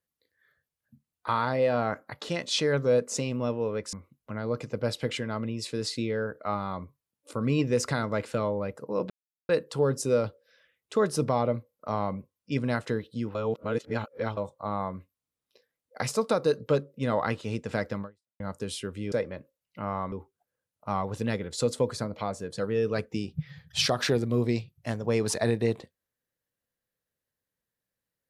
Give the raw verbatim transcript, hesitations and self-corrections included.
I uh, I can't share that same level of ex- when I look at the Best Picture nominees for this year. Um, for me, this kind of like fell like a little bit towards the towards the bottom. Um, even after you will, but yeah, yeah. Um, I still thought that, but you know, I hate the fact that I'm starting off this review excitement um, uh, with the negative. So let's focus on the positives. I really like the structure of the movie and the way it was edited.